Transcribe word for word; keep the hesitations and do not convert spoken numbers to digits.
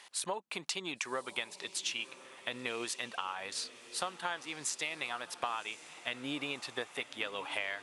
Smoke continued to rub against its cheek and nose and eyes, sometimes even standing on its body and kneading into the thick yellow hair.